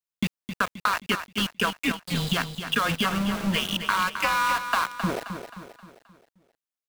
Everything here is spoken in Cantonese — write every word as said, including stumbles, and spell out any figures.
十八日至九月二日，在印尼雅加達國。